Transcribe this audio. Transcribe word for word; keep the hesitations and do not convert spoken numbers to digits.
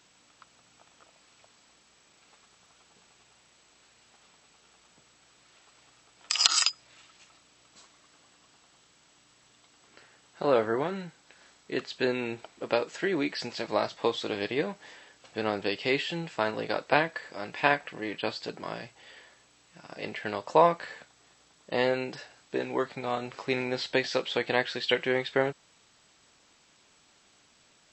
Hello everyone. It's been about three weeks since I've last posted a video. Been on vacation, finally got back, unpacked, readjusted my uh, internal clock, and been working on cleaning this space up so I can actually start doing experiments.